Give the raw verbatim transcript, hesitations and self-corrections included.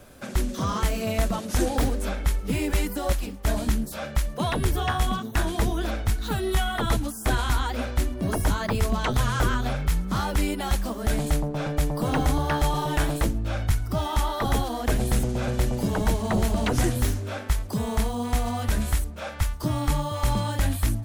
Haye bamfutha ibitoki ponzo ponzo akula hanyala musari musari wa gare abina kore kore kore kore kore